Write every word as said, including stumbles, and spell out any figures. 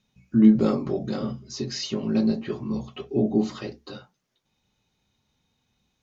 Lubin Bourgain, section La Nature morte aux gaufrettes.